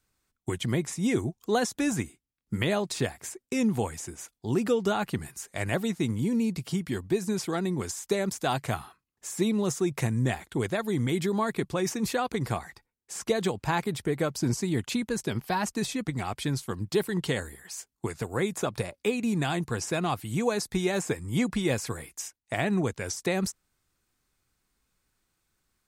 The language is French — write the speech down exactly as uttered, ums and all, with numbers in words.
which makes you less busy. Mail checks, invoices, legal documents, and everything you need to keep your business running with Stamps dot com. Seamlessly connect with every major marketplace and shopping cart. Schedule package pickups and see your cheapest and fastest shipping options from different carriers, with rates up to eighty-nine percent off U S P S and U P S rates. And with the Stamps